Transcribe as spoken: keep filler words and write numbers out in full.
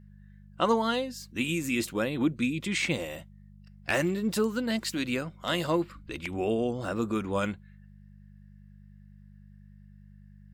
Otherwise, the easiest way would be to share. And until the next video, I hope that you all have a good one.